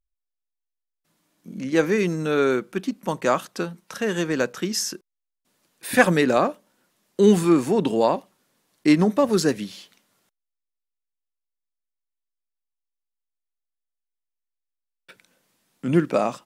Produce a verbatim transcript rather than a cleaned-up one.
il y avait une petite pancarte très révélatrice. « Fermez-la, on veut vos droits et non pas vos avis ». Nulle part.